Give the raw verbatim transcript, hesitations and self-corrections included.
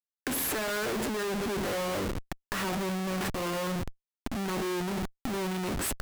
So it's really people having their full muddy remix